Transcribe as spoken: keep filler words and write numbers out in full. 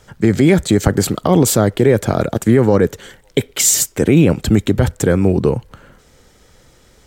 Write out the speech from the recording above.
Vi vet ju faktiskt med all säkerhet här att vi har varit extremt mycket bättre än Modo.